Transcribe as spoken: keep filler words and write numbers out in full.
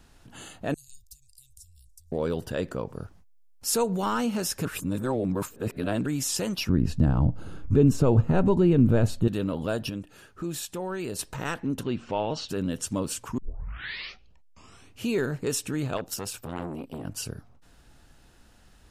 and royal takeover. So why has Krishna centuries now been so heavily invested in a legend whose story is patently false in its most cruel? Here, history helps us find the answer.